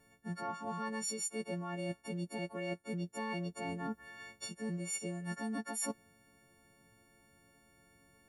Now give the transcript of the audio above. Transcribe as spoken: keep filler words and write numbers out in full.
なんかお話ししててもあれやってみたいこれやってみたいみたいな聞くんですけど、なかなかそ